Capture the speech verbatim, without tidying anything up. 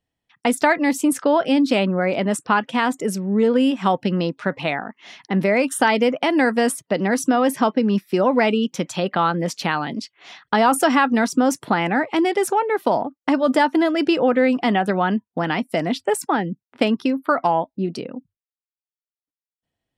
I start nursing school in January, and this podcast is really helping me prepare. I'm very excited and nervous, but Nurse Mo is helping me feel ready to take on this challenge. I also have Nurse Mo's planner, and it is wonderful. I will definitely be ordering another one when I finish this one. Thank you for all you do.